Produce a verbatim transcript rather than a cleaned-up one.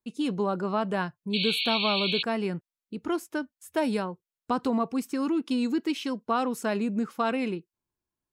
Какие благо вода не доставала до колен. И просто стоял. Потом опустил руки и вытащил пару солидных форелей.